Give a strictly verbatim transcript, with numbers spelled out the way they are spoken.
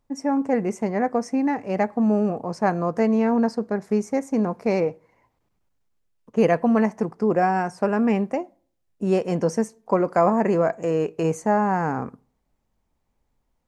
Atención que el diseño de la cocina era como, o sea, no tenía una superficie, sino que, que era como la estructura solamente, y eh, entonces colocabas arriba eh, esa,